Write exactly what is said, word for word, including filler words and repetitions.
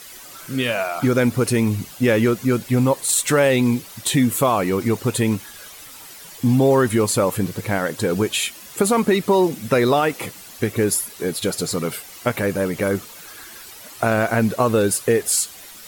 Yeah. You're then putting, yeah, you're you're you're not straying too far. You're you're putting more of yourself into the character, which for some people they like because it's just a sort of okay, there we go, uh, and others it's